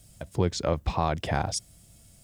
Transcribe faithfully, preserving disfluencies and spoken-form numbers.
Netflix of podcasts.